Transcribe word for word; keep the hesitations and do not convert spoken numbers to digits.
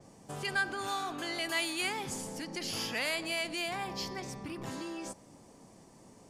Все надломлено есть утешение, вечность приблизь.